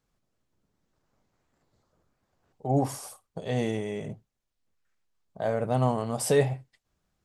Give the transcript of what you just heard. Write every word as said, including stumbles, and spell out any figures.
Uf, eh, la verdad no, no sé.